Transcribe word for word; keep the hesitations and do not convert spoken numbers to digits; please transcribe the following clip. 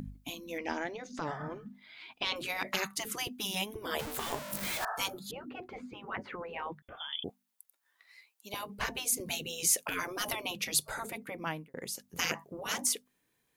and you're not on your phone and you're actively being mindful, then you get to see what's real. You know, puppies and babies are Mother Nature's perfect reminders that what's